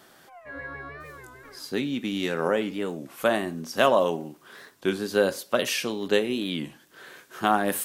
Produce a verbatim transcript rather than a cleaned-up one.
C B Radio fans, hello! This is a special day. I've